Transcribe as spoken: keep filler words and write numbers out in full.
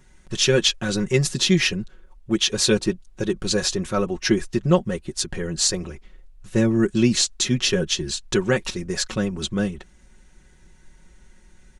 The Church as an institution, which asserted that it possessed infallible truth, did not make its appearance singly. There were at least two churches directly this claim was made.